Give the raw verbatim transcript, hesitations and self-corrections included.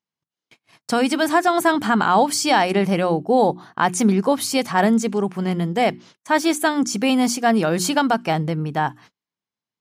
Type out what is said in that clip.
저희 집은 사정상 밤 아홉 시에 아이를 데려오고 아침 일곱 시에 다른 집으로 보내는데 사실상 집에 있는 시간이 열 시간밖에 안 됩니다.